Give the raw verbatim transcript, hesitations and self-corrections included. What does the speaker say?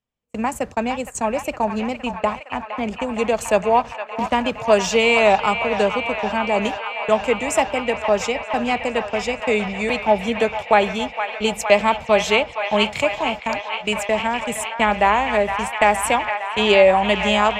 Effectivement, cette première édition-là, c'est qu'on vient mettre des dates en finalité au lieu de recevoir tout le temps des projets euh, en cours de route au courant de l'année. Donc, euh, deux appels de projets. Premier appel de projet qui a eu lieu et qu'on vient d'octroyer les différents projets. On est très contents des différents récipiendaires. Euh, félicitations et euh, on a bien hâte